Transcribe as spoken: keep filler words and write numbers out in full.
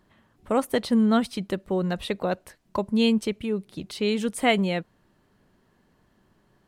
Proste czynności typu na przykład kopnięcie piłki czy jej rzucenie